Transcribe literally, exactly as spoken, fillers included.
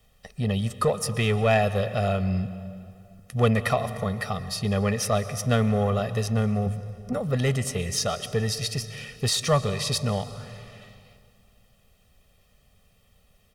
you know, you've got to be aware that um, when the cut-off point comes, you know, when it's like, it's no more like, there's no more, not validity as such, but it's just, it's just the struggle, it's just not,